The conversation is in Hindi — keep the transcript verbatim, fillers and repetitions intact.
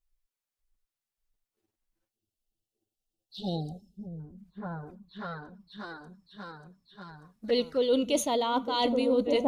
हाँ हाँ हाँ हाँ हाँ हाँ हाँ बिल्कुल उनके सलाहकार भी होते